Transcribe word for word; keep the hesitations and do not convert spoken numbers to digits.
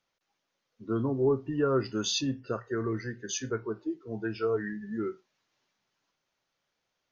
De nombreux pillages de sites archéologiques subaquatiques ont déjà eu lieu.